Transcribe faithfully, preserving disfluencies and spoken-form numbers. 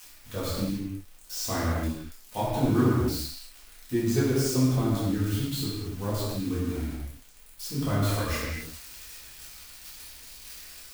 dusty, silent, often ruinous, the exhibits sometimes mere heaps of rust and lignin, sometimes fresh.